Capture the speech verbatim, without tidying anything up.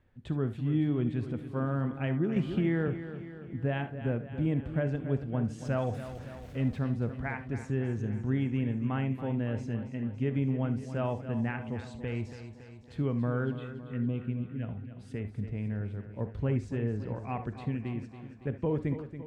to review and just affirm, I really hear that the being present with oneself in terms of practices and breathing and mindfulness and, and giving oneself the natural space to emerge and making, you know, safe containers or, or places or opportunities that both include